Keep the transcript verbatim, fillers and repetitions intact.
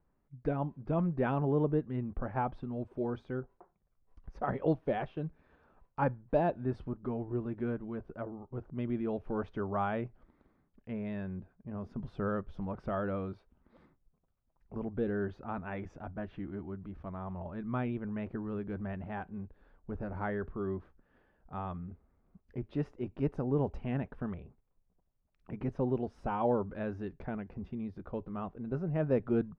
dumb, dumbed down a little bit in perhaps an Old Forester. Sorry, Old Fashioned. I bet this would go really good with a, with maybe the Old Forester rye and, you know, simple syrup, some Luxardos, little bitters on ice. I bet you it would be phenomenal. It might even make a really good Manhattan with that higher proof. Um, it just, it gets a little tannic for me. It gets a little sour as it kind of continues to coat the mouth, and it doesn't have that good